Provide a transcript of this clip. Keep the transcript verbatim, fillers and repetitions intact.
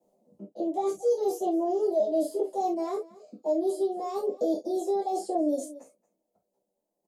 Une partie de ces mondes, le sultanat, est musulmane et isolationniste.